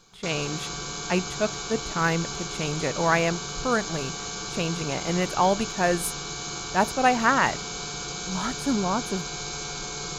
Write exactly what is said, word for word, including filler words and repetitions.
change. I took the time to change it, or I am currently changing it. And it's all because that's what I had. Lots and lots of